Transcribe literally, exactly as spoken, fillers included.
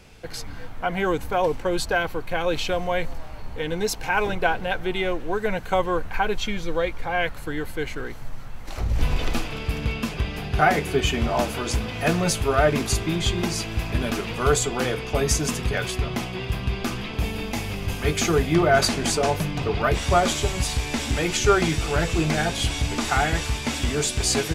I'm here with fellow pro staffer Callie Shumway, and in this paddling dot net video we're going to cover how to choose the right kayak for your fishery. Kayak fishing offers an endless variety of species and a diverse array of places to catch them. Make sure you ask yourself the right questions. Make sure you correctly match the kayak to your specific